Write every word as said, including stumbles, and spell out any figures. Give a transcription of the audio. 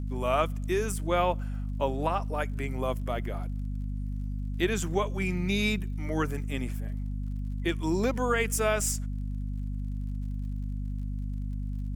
loved is, well, a lot like being loved by God. It is what we need more than anything. It liberates us